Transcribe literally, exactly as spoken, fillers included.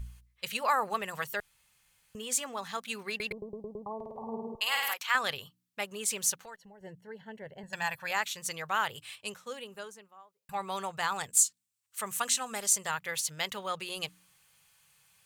If you are a woman over thirty, magnesium will help you read and vitality. Magnesium supports more than three hundred enzymatic reactions in your body, including those involved in hormonal balance. From functional medicine doctors to mental well-being and